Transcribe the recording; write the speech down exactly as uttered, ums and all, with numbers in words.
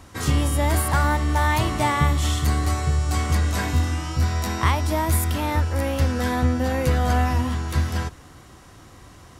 Jesus on my dash, I just can't remember your